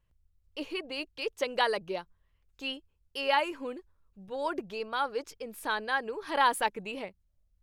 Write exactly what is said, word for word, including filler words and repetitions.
ਇਹ ਦੇਖ ਕੇ ਚੰਗਾ ਲੱਗਿਆ ਕੀ ਏ ਆਈ ਹੁਣ ਬੋਰਡ ਗੇਮਾਂ ਵਿੱਚ ਇਨਸਾਨਾਂ ਨੂੰ ਹਰਾ ਸਕਦੀ ਹੈ।